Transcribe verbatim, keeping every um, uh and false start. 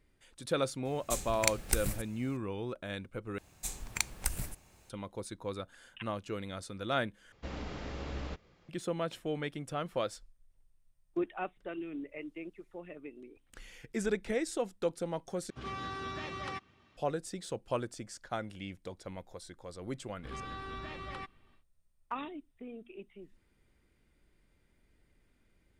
To tell us more about um, her new role and preparation, Makosi Khoza now joining us on the line. Thank you so much for making time for us. Good afternoon, and thank you for having me. Is it a case of Doctor Makosi politics, or politics can't leave Doctor Makosi Khoza? Which one is it? I think it is